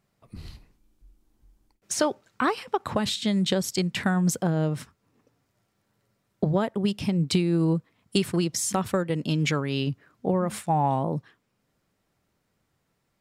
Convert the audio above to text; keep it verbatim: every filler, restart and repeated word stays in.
So I have a question just in terms of what we can do if we've suffered an injury or a fall